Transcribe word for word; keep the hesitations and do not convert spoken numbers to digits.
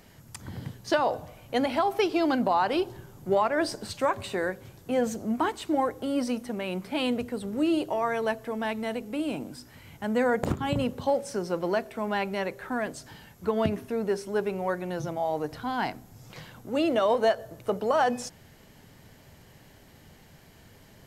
So, in the healthy human body, water's structure is much more easy to maintain because we are electromagnetic beings. And there are tiny pulses of electromagnetic currents going through this living organism all the time. We know that the blood